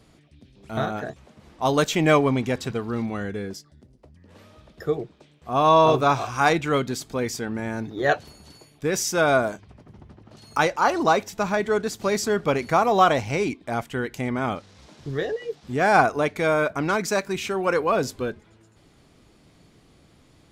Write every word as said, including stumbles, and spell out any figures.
Uh, okay. I'll let you know when we get to the room where it is. Cool. Oh, oh the oh. Hydro Displacer, man. Yep. This, uh... I, I liked the Hydro Displacer, but it got a lot of hate after it came out. Really? Yeah, like, uh, I'm not exactly sure what it was, but...